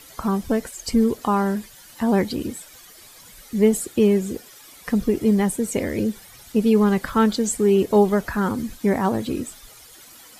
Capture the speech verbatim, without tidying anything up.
conflicts to our allergies. This is completely necessary if you want to consciously overcome your allergies.